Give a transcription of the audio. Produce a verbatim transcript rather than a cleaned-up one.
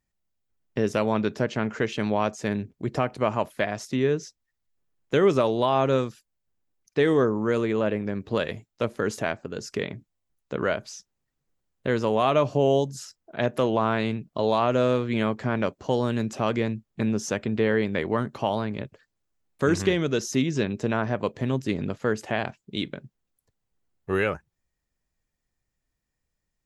is I wanted to touch on Christian Watson. We talked about how fast he is. There was a lot of, they were really letting them play the first half of this game, the refs. There's a lot of holds at the line, a lot of, you know, kind of pulling and tugging in the secondary, and they weren't calling it. First mm-hmm. game of the season to not have a penalty in the first half, even. Really?